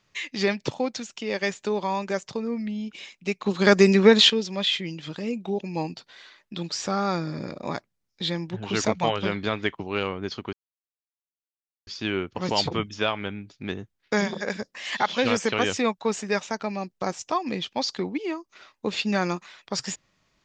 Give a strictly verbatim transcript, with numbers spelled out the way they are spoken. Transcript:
J'aime trop tout ce qui est restaurant, gastronomie, découvrir des nouvelles choses. Moi, je suis une vraie gourmande. Donc ça, euh, ouais, j'aime beaucoup Je ça. Bon, comprends, après, j'aime bien découvrir euh, des trucs aussi, euh, ouais, parfois un tu- peu bizarres même, mais je Après, je ne reste sais pas curieux. si on considère ça comme un passe-temps, mais je pense que oui, hein, au final, hein, parce que